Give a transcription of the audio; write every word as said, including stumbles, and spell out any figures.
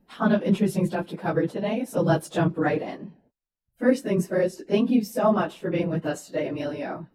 Ton of interesting stuff to cover today, so let's jump right in. First things first, thank you so much for being with us today, Emilio.